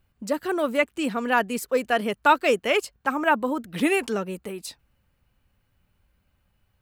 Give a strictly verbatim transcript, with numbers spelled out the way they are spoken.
जखन ओ व्यक्ति हमरा दिस ओहि तरहेँ तकैत अछि तऽ हमरा बहुत घृणित लगैत अछि।